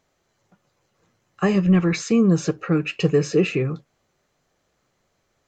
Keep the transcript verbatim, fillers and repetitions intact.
I have never seen this approach to this issue.